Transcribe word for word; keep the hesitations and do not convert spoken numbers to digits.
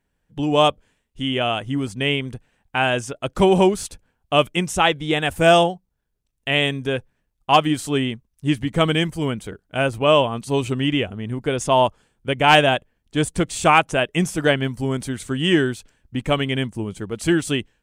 blew up. He uh, he was named as a co-host of Inside the N F L, and uh, obviously he's become an influencer as well on social media. I mean, who could have saw the guy that just took shots at Instagram influencers for years becoming an influencer? But seriously,